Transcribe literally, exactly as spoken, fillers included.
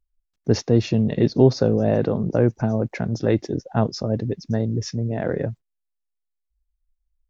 The station is also aired on low-powered translators outside of its main listening area.